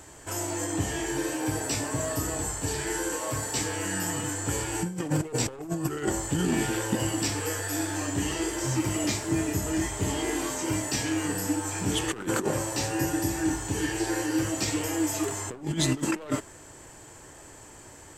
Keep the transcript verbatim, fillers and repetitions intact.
It's pretty cool. These look like